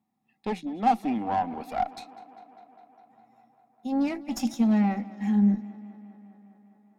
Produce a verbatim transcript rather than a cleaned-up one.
There's nothing wrong with that. In your particular um,